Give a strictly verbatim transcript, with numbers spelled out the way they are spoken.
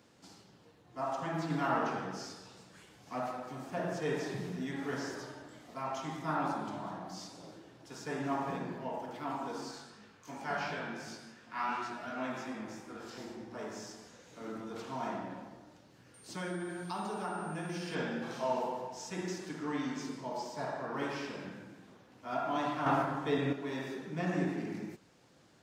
about twenty marriages. I've perfected the Eucharist about two thousand times, to say nothing of the countless confessions and anointings that have taken place over the time. So, under that notion of six degrees of separation, uh, I have been with many of you